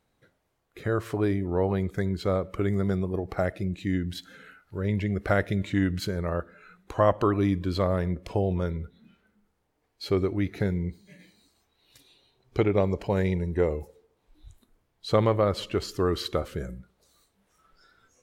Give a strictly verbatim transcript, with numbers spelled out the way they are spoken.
carefully rolling things up, putting them in the little packing cubes, arranging the packing cubes in our properly designed Pullman so that we can put it on the plane and go. Some of us just throw stuff in.